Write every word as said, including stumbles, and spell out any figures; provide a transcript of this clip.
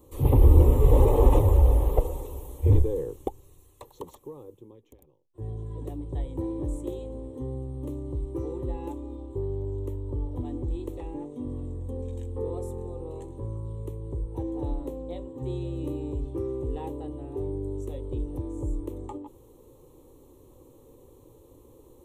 Hey there. Subscribe to my channel. Gagamit tayo ng masin, ulap, mantika, posporo, at uh, empty lata ng sardinas.